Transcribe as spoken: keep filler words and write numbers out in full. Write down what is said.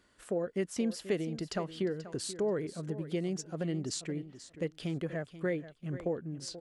For it seems fitting to tell here the story of the beginnings of an industry that came to have great importance.